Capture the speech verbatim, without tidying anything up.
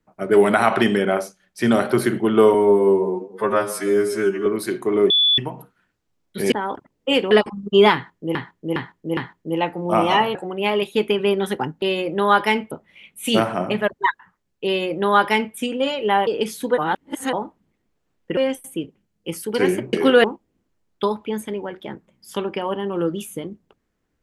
de buenas a primeras, sino es tu círculo, por así decirlo, tu círculo íntimo. Eh, Asociado, pero la comunidad, de la, de la, de la, de la comunidad, de la ajá, comunidad L G T B, no sé cuánto, eh, no acá en todo. Sí, es ajá, verdad. Eh, no acá en Chile la, es súper aceptado, pero es decir, es súper sí. aceptado. Todos piensan igual que antes, solo que ahora no lo dicen